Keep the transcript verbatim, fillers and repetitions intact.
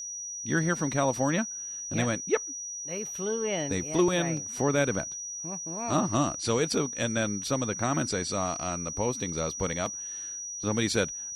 You're here from California? And yep. they went, yep. They flew in. They yeah, flew in right. for that event. Uh-huh. uh-huh. So it's a, and then some of the comments I saw on the postings I was putting up, somebody said,